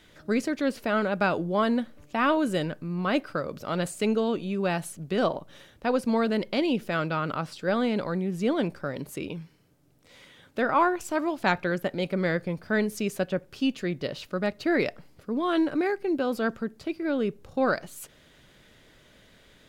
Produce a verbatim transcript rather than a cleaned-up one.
Researchers found about one thousand microbes on a single U S bill. That was more than any found on Australian or New Zealand currency. There are several factors that make American currency such a petri dish for bacteria. For one, American bills are particularly porous.